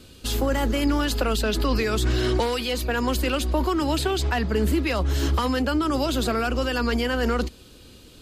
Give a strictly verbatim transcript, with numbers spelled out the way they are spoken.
Fuera de nuestros estudios. Hoy esperamos cielos poco nubosos al principio, aumentando nubosos a lo largo de la mañana de norte